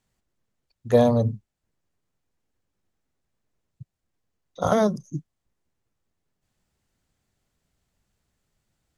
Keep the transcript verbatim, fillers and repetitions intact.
جامد. آه،